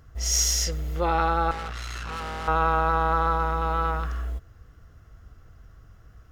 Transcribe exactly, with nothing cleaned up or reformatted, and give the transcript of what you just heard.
Swaha.